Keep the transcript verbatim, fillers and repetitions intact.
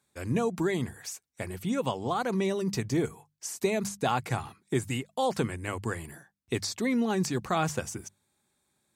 The no-brainers. And if you have a lot of mailing to do, Stamps dot com is the ultimate no-brainer. It streamlines your processes.